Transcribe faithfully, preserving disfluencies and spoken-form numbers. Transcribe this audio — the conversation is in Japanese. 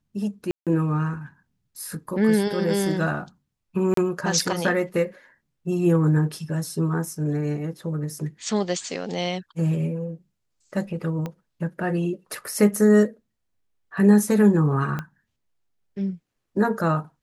いいっていうのは、すっごうんくストレスうんうん。が、うん、解消確かに。されていいような気がしますね。そうですね。そうですよね。えー、だけど、やっぱり直接話せるのは、うん。なんか、